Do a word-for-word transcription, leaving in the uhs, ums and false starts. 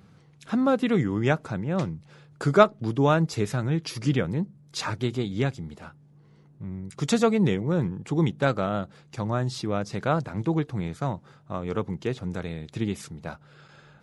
한마디로 요약하면 극악무도한 재상을 죽이려는 자객의 이야기입니다. 음, 구체적인 내용은 조금 이따가 경환 씨와 제가 낭독을 통해서 어, 여러분께 전달해 드리겠습니다.